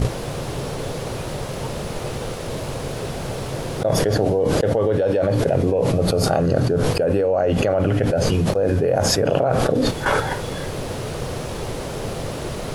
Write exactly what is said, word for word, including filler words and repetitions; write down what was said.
No, es que ese juego, ese juego ya llevan esperando muchos años. Yo ya llevo ahí quemando el G T A cinco desde hace rato.